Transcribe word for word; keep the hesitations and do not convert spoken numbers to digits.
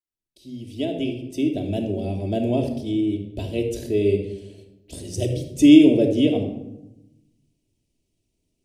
qui vient d'hériter d'un manoir, un manoir qui paraît très, très habité, on va dire,